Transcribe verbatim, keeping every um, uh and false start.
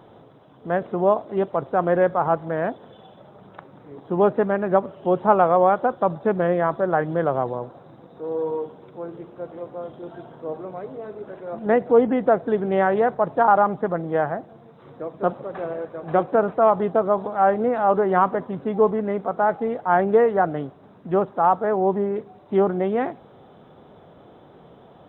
मैं सुबह, ये पर्चा मेरे हाथ में है, सुबह से मैंने जब पोछा लगा हुआ था तब से मैं यहाँ पे लाइन में लगा हुआ हूँ। तो कोई दिक्कत होगा, कोई प्रॉब्लम आई है अभी तक? नहीं, कोई भी तकलीफ नहीं आई है, पर्चा आराम से बन गया है। डॉक्टर तो अभी तक आए नहीं, और यहाँ पे किसी को भी नहीं पता कि आएंगे या नहीं। जो स्टाफ है वो भी श्योर नहीं है।